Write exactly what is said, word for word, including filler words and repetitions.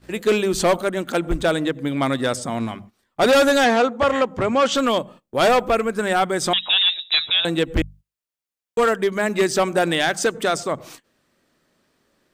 Medical leave సౌకర్యం కల్పించాలని చెప్పి మీకు మనం చేస్తూ ఉన్నాం. అదేవిధంగా హెల్పర్ల ప్రమోషన్ వయో పరిమితిని యాభై సంవత్సరాలు అని చెప్పి కూడా డిమాండ్ చేసాం. దాన్ని యాక్సెప్ట్ చేస్తాం.